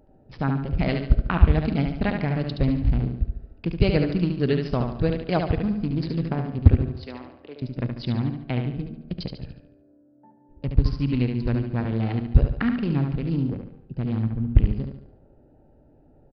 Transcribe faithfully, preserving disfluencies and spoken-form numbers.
Stante Help apre la finestra GarageBand Help, che spiega l'utilizzo del software e offre consigli sulle fasi di produzione, registrazione, editing, eccetera. È possibile visualizzare l'help anche in altre lingue, italiano compreso.